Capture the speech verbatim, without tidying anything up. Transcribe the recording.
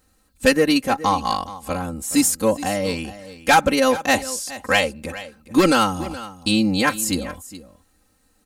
Federica R, Francisco A, Gabriel S, Greg, Gunnar, Ignacio.